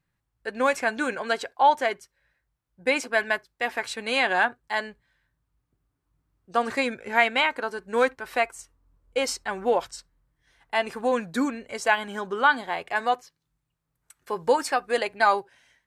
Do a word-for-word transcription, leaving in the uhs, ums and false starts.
het nooit gaan doen. Omdat je altijd bezig bent met perfectioneren. En dan ga je, ga je merken dat het nooit perfect is en wordt. En gewoon doen is daarin heel belangrijk. En wat voor boodschap wil ik nou